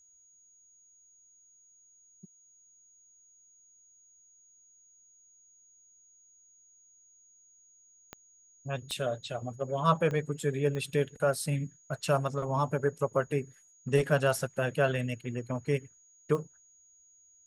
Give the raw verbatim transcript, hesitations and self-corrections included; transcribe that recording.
अच्छा अच्छा, मतलब वहां पे भी कुछ रियल एस्टेट का सीन, अच्छा मतलब वहां पे भी प्रॉपर्टी देखा जा सकता है क्या लेने के लिए, क्योंकि तो